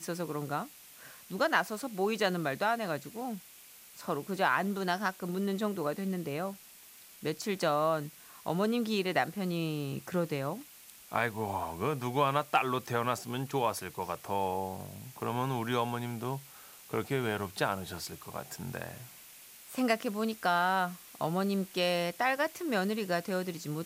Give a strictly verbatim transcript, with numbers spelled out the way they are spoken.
있어서 그런가 누가 나서서 모이자는 말도 안 해가지고 서로 그저 안부나 가끔 묻는 정도가 됐는데요. 며칠 전 어머님 기일에 남편이 그러대요. 아이고 그 누구 하나 딸로 태어났으면 좋았을 것 같아. 그러면 우리 어머님도 그렇게 외롭지 않으셨을 것 같은데. 생각해보니까 어머님께 딸 같은 며느리가 되어드리지 못